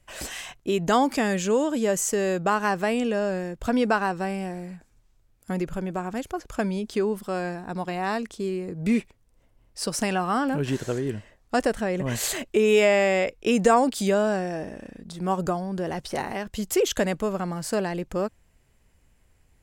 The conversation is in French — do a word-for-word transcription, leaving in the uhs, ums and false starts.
Et donc, un jour, il y a ce bar à vin, là, euh, premier bar à vin, euh, un des premiers bars à vin, je pense le premier, qui ouvre euh, à Montréal, qui est Bu, sur Saint-Laurent. Là. Là, j'y ai travaillé, là. Ah, t'as travaillé là. Ouais. Et, euh, et donc, il y a euh, du Morgon, de la Pierre. Puis, tu sais, je connais pas vraiment ça là, à l'époque.